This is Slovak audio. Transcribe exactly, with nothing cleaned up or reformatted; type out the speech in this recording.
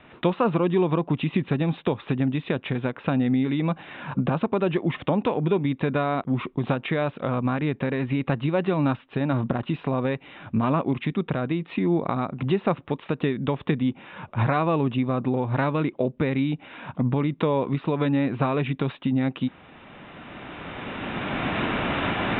To sa zrodilo v roku tisícsedemstosedemdesiatšesť, ak sa nemýlim. Dá sa povedať, že už v tomto období, teda už za čias Márie Terézie, tá divadelná scéna v Bratislave mala určitú tradíciu a kde sa v podstate dovtedy hrávalo divadlo, hrávali opery, boli to vyslovene záležitosti nejakých